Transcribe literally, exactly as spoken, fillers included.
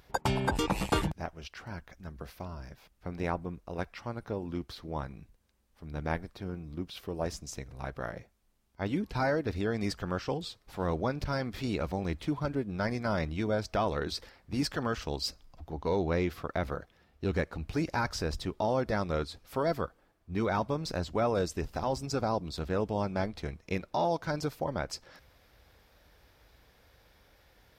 That was track number five from the album Electronica Loops one from the Magnatune Loops for Licensing library. Are you tired of hearing these commercials? For a one-time fee of only two hundred ninety-nine U S dollars, these commercials will go away forever. You'll get complete access to all our downloads forever. New albums as well as the thousands of albums available on Magnatune in all kinds of formats.